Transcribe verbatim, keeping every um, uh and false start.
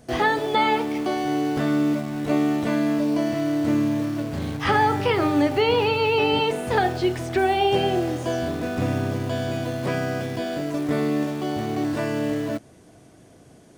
Panic. How can there be such extremes?